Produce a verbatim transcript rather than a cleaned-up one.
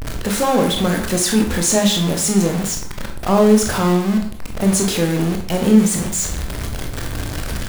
The flowers mark the sweet procession of seasons. All is calm and security and innocence.